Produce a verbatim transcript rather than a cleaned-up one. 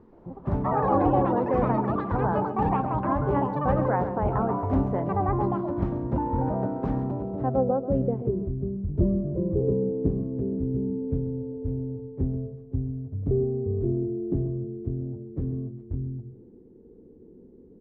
Logo by Nick Keller. Podcast photograph by Alex Simpson. Have a lovely day.